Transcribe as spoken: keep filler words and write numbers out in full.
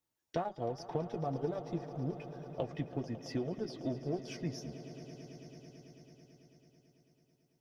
Daraus konnte man relativ gut auf die Position des U-Boots schließen.